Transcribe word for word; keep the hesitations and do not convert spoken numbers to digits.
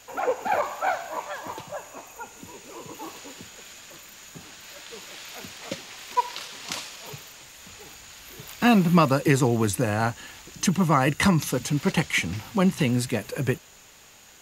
And Mother is always there to provide comfort and protection when things get a bit